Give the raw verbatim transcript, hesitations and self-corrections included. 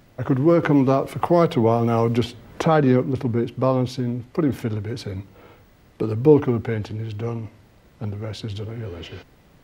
I could work on that for quite a while now, just tidying up little bits, balancing, putting fiddly bits in. But the bulk of the painting is done, and the rest is done at your leisure.